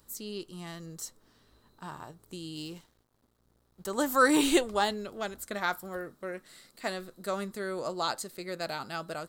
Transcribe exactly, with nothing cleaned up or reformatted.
and uh, the delivery when when it's going to happen. We're we're kind of going through a lot to figure that out now, but I'll